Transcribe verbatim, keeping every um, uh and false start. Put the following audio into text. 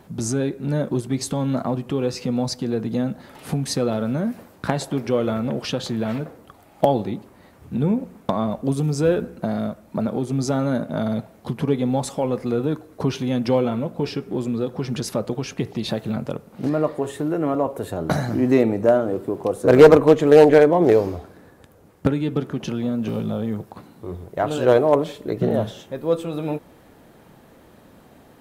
Bizni O'zbekiston auditoriyasiga mos keladigan funksiyalarini, qaysidir joylarini, o'xshashliklarini oldik. Nu o'zimizni mana o'zimizni kulturaga mos holatlarda qo'shilgan joylarni qo'shib, o'zimizga qo'shimcha sifatida qo'shib ketdik shakllantirib. Nimalar qo'shildi, nimalar olib tashlandi? Udemy'dan yoki Coursera. Birga bir ko'chirilgan joy bormi, yo'qmi? Birga bir ko'chirilgan joylari yo'q. Yaxshi joyni olish, lekin yaxshi. Aytib o'tishimiz mumkin.